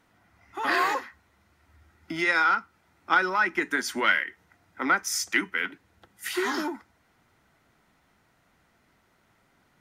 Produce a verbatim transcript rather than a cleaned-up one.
Huh? Yeah, I like it this way. I'm not stupid. Phew.